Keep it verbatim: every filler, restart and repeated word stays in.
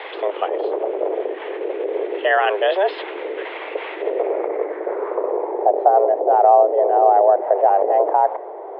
complaints. Here on business. As some, if not all of you know, I work for John Hancock.